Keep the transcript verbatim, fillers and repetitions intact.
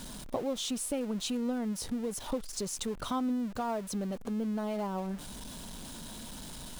What will she say when she learns who was hostess to a common guardsman at the midnight hour?